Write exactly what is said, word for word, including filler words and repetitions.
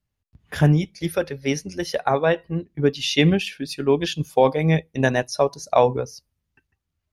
Granit lieferte wesentliche Arbeiten über die chemisch-physiologischen Vorgänge in der Netzhaut des Auges.